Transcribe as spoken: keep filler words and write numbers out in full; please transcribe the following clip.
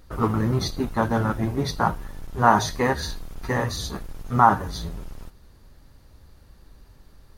problemistica della rivista Lasker's Chess Magazine.